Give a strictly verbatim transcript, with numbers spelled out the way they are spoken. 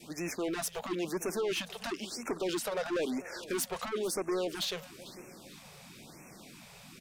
widzieliśmy na spokojnie, wycofują się tutaj i Hiko, który stał na galerii, który spokojnie sobie właśnie